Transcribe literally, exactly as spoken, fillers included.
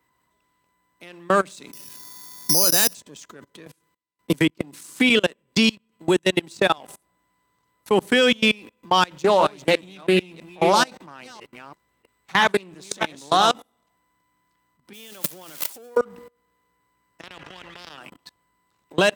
and mercies. Boy, that's descriptive. If he can feel it deep within himself. Fulfill ye my joy, that ye be like-minded, having the same love, being of one accord, and of one mind. Let